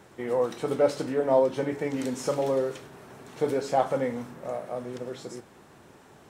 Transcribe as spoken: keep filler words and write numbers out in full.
Or to the best of your knowledge, anything even similar to this happening uh, on the university?